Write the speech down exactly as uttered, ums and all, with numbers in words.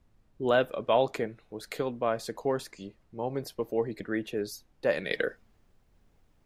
Lev Abalkin was killed by Sikorsky moments before he could reach his detonator.